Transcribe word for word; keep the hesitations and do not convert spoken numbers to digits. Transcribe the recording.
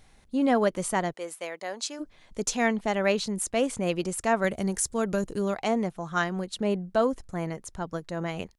You know what the setup is there, don't you? The Terran Federation Space Navy discovered and explored both Uller and Niflheim, which made both planets public domain.